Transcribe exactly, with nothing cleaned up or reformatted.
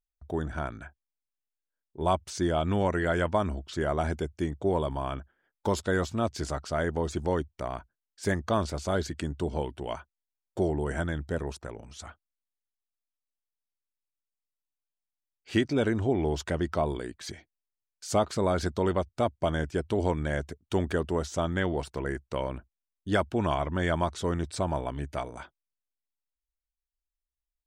kuin hän. Lapsia, nuoria ja vanhuksia lähetettiin kuolemaan, koska jos Natsi-Saksa ei voisi voittaa, sen kansa saisikin tuhoutua, kuului hänen perustelunsa. Hitlerin hulluus kävi kalliiksi. Saksalaiset olivat tappaneet ja tuhonneet tunkeutuessaan Neuvostoliittoon, ja puna-armeija maksoi nyt samalla mitalla.